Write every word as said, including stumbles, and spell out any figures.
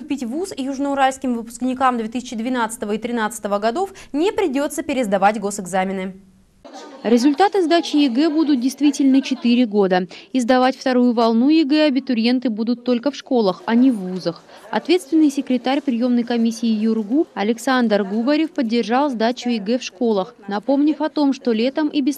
Поступить в вуз южноуральским выпускникам две тысячи двенадцатого и две тысячи тринадцатого годов не придется пересдавать госэкзамены. Результаты сдачи ЕГЭ будут действительно четыре года. И сдавать вторую волну ЕГЭ абитуриенты будут только в школах, а не в вузах. Ответственный секретарь приемной комиссии ЮрГУ Александр Губарев поддержал сдачу ЕГЭ в школах, напомнив о том, что летом и без